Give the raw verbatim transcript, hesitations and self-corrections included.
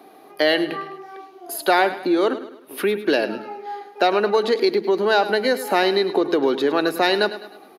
and start your free plan। তার মানে বলছে এটি প্রথমে আপনাকে সাইন ইন করতে বলছে, মানে সাইন আপ